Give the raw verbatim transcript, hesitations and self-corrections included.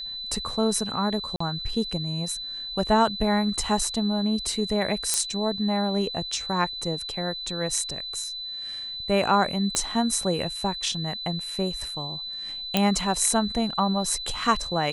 to close an article on Pekingese without bearing testimony to their extraordinarily attractive characteristics. They are intensely affectionate and faithful, and have something almost cat-like